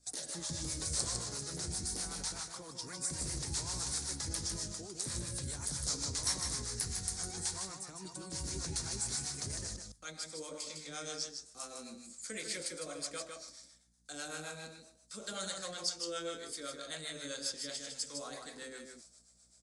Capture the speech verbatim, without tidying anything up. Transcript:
Thanks for watching, guys. I'm pretty sure to go on Scott. Um, put down in the comments below if you have any other suggestions for what I could do.